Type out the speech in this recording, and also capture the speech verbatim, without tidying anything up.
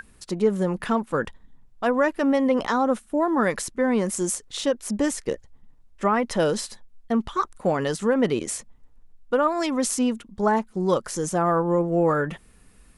to give them comfort by recommending out of former experiences ship's biscuit, dry toast, and popcorn as remedies, but only received black looks as our reward.